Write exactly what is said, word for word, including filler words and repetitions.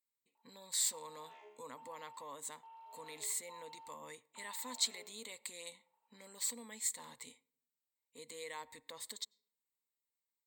non sono una buona cosa. Con il senno di poi era facile dire che non lo sono mai stati, ed era piuttosto